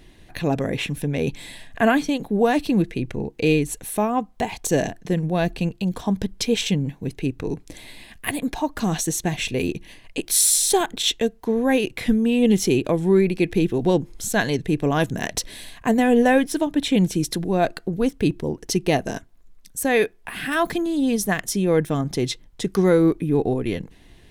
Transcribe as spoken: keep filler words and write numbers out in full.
collaboration for me. And I think working with people is far better than working in competition with people. And in podcasts especially, it's such a great community of really good people. Well, certainly the people I've met. And there are loads of opportunities to work with people together. So how can you use that to your advantage to grow your audience?